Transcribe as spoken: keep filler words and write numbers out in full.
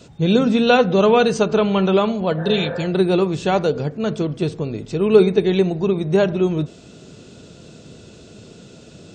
నెల్లూరు జిల్లా దొరవారి సత్రం మండలం వడ్రి కండ్రిగలో విషాద ఘటన చోటు చేసుకుంది. చెరువులో ఈతకెళ్లి ముగ్గురు విద్యార్థులు